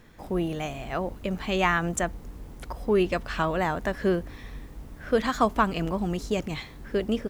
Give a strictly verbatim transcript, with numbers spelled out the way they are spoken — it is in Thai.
คุยแล้วเอ็มพยายามจะคุยกับเขาแล้วแต่คือคือถ้าเขาฟังเอ็มก็คงไม่เครียดไงคือนี่คือ